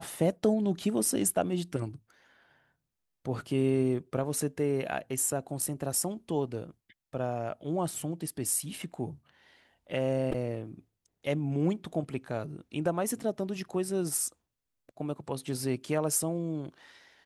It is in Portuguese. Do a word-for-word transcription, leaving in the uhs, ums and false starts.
afetam no que você está meditando. Porque para você ter a- essa concentração toda para um assunto específico, é, é muito complicado. Ainda mais se tratando de coisas, como é que eu posso dizer, que elas são.